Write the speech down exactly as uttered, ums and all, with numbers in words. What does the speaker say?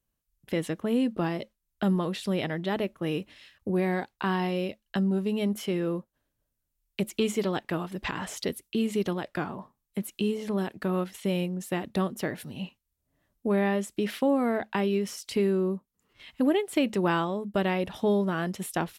physically, but emotionally, energetically, where I am moving into, it's easy to let go of the past. It's easy to let go. It's easy to let go of things that don't serve me. Whereas before I used to, I wouldn't say dwell, but I'd hold on to stuff